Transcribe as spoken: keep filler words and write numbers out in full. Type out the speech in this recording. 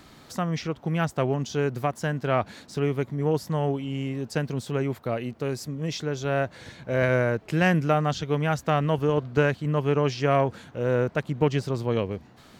W samym środku miasta łączy dwa centra, Sulejówek Miłosną i centrum Sulejówka i to jest, myślę, że e, tlen dla naszego miasta, nowy oddech i nowy rozdział, e, taki bodziec rozwojowy.